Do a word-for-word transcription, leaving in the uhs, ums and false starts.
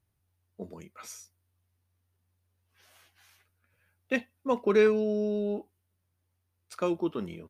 思います。で、まあ、これを使うことによっ